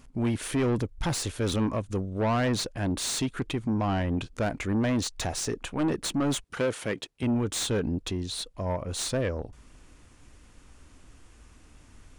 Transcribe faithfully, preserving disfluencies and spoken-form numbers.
we feel the pacifism of the wise and secretive mind that remains tacit when its most perfect inward certainties are assailed.